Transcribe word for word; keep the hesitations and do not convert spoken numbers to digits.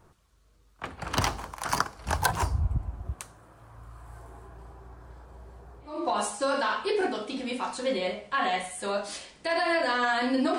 Composto dai prodotti che vi faccio vedere adesso. Ta-da-da-da! Non